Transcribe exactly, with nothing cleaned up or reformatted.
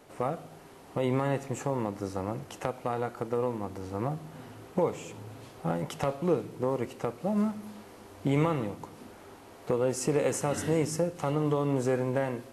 var. Ama iman etmiş olmadığı zaman, kitapla alakadar olmadığı zaman boş. Yani kitaplı, doğru kitaplı ama iman yok. Dolayısıyla esas neyse tanım da onun üzerinden